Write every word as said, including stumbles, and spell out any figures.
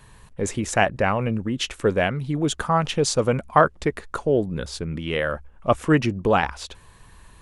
As he sat down and reached for them, he was conscious of an arctic coldness in the air, a frigid blast.